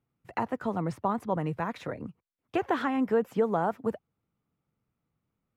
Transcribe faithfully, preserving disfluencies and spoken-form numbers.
ethical and responsible manufacturing. Get the high-end goods you'll love with